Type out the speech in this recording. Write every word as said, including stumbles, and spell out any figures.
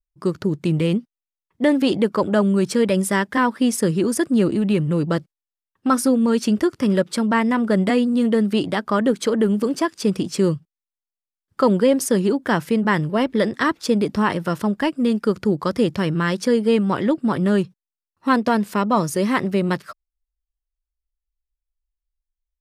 cược thủ tìm đến. Đơn vị được cộng đồng người chơi đánh giá cao khi sở hữu rất nhiều ưu điểm nổi bật. Mặc dù mới chính thức thành lập trong ba năm gần đây nhưng đơn vị đã có được chỗ đứng vững chắc trên thị trường. Cổng game sở hữu cả phiên bản web lẫn app trên điện thoại và phong cách nên cược thủ có thể thoải mái chơi game mọi lúc mọi nơi. Hoàn toàn phá bỏ giới hạn về mặt